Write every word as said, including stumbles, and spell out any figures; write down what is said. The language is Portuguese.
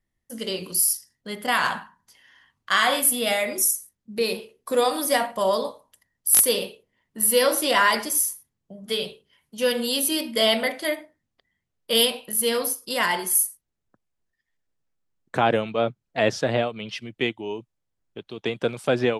Gregos. Letra A, Ares e Hermes. B, Cronos e Apolo. C, Zeus e Hades. D, Dionísio e Deméter. E, Zeus e Ares. Caramba, essa realmente me pegou. Eu tô tentando fazer